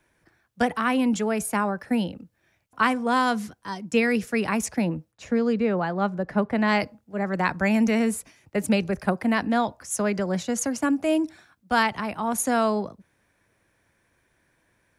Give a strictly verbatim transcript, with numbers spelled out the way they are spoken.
but I enjoy sour cream. I love uh, dairy-free ice cream, truly do. I love the coconut, whatever that brand is, that's made with coconut milk, Soy Delicious or something. But I also